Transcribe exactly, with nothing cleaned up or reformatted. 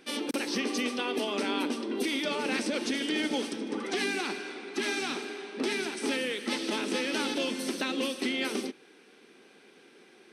pra gente namorar. Que horas eu te ligo? Tira, tira, tira. Cê quer fazer amor, tá louquinha?